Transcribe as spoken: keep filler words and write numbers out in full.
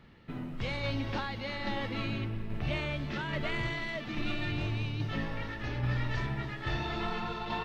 Dzień Paderii, Dzień Paderii.